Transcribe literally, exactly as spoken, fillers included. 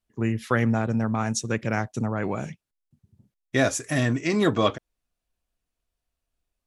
frame that in their mind so they can act in the right way. Yes. And in your book,